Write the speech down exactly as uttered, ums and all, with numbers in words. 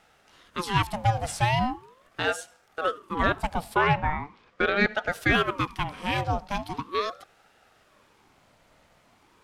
is you have to build the same as an optical fiber, but an optical fiber that can handle thinking up